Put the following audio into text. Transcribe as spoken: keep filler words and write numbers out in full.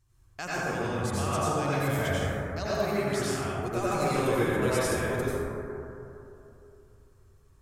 Ethical and responsible manufacturing. Elevate your style without the elevated price tag.